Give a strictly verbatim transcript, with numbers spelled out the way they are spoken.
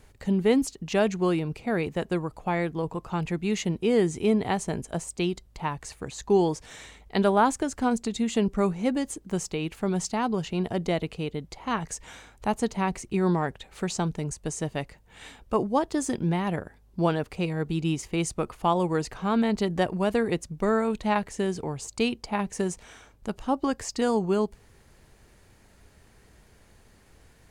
convinced Judge William Carey that the required local contribution is, in essence, a state tax for schools, and Alaska's constitution prohibits the state from establishing a dedicated tax. That's a tax earmarked for something specific. But what does it matter? One of K R B D's Facebook followers commented that whether it's borough taxes or state taxes, the public still will